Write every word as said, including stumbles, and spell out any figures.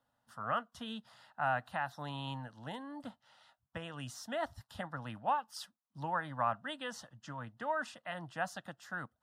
Ferranti, uh, Kathleen Lind, Bailey Smith, Kimberly Watts, Lori Rodriguez, Joy Dorsch, and Jessica Troop.